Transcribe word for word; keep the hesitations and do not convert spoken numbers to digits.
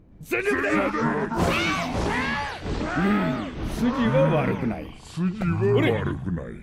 全力で。うん、筋は悪くない。筋は悪くない。